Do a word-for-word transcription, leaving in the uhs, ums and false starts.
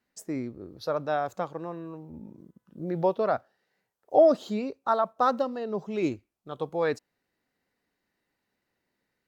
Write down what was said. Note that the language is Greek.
στη σαράντα επτά χρονών, μην πω τώρα. Όχι, αλλά πάντα με ενοχλεί, να το πω έτσι.